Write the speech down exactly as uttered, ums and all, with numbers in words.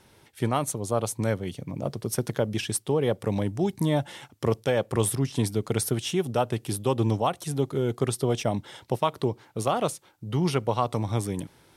фінансово зараз не вигідно. Да? Тобто це така більш історія про майбутнє, про те, про зручність до користувачів, дати якусь додану вартість до користувачам. По факту зараз дуже багато магазинів.